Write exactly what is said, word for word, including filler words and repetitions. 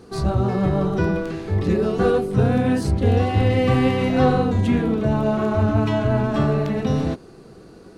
Till the first day of July.